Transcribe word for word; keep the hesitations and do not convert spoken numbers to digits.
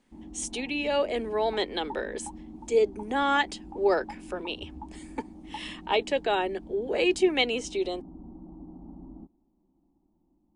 studio enrollment numbers did not work for me. I took on way too many students.